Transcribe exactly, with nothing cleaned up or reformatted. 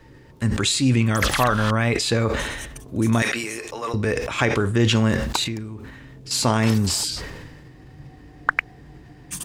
and perceiving our partner, right? So we might be a little bit hyper vigilant to signs